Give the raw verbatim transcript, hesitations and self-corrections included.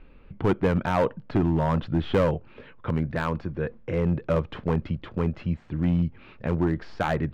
put them out to launch the show. We're coming down to the end of twenty twenty-three, and we're excited